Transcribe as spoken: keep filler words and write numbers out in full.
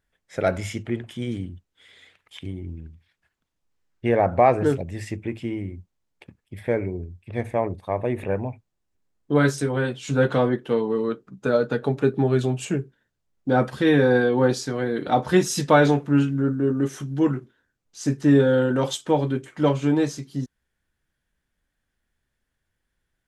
C'est la discipline qui, qui, qui est la base, hein, c'est la discipline qui, qui fait le, qui fait faire le travail vraiment. Ouais, c'est vrai, je suis d'accord avec toi. Ouais, ouais, t'as, t'as complètement raison dessus. Mais après, euh, ouais, c'est vrai. Après, si par exemple le, le, le- le football, c'était euh, leur sport de toute leur jeunesse et qu'ils